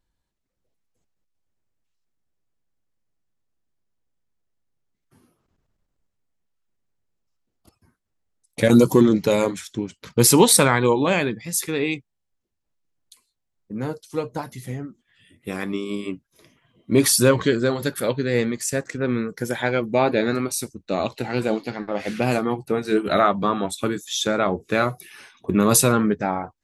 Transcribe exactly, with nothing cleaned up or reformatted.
الكلام ده كله انت ما شفتوش. بس بص انا يعني والله يعني بحس كده ايه، ان انا الطفوله بتاعتي فاهم يعني ميكس زي ما كده، زي ما قلت لك في الاول كده، هي ميكسات كده من كذا حاجه في بعض. يعني انا مثلا كنت اكتر حاجه زي ما قلت لك انا بحبها لما كنت بنزل العب بقى مع اصحابي في الشارع وبتاع. كنا مثلا بتاع